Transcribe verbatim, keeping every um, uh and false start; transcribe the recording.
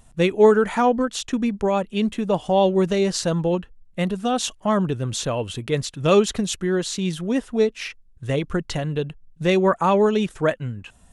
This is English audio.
They ordered halberds to be brought into the hall where they assembled, and thus armed themselves against those conspiracies with which, they pretended, they were hourly threatened.